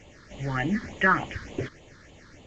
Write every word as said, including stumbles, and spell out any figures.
one dot.